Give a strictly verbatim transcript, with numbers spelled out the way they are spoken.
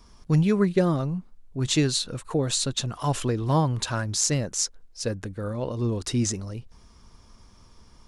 "When you were young, which is, of course, such an awfully long time since," said the girl, a little teasingly.